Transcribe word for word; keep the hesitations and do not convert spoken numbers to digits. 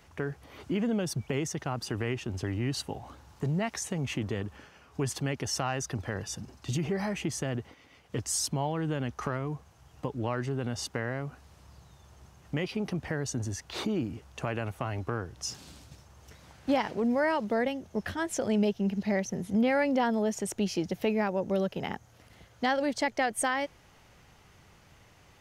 Even the most basic observations are useful. The next thing she did was to make a size comparison. Did you hear how she said, it's smaller than a crow, but larger than a sparrow? Making comparisons is key to identifying birds. Yeah, when we're out birding, we're constantly making comparisons, narrowing down the list of species to figure out what we're looking at. Now that we've checked outside,